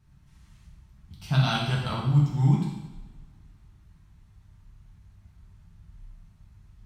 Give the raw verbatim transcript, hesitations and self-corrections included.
Can I get a woot woot?